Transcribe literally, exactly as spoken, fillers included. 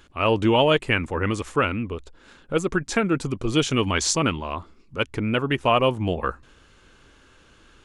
I'll do all I can for him as a friend, but as a pretender to the position of my son-in-law, that can never be thought of more.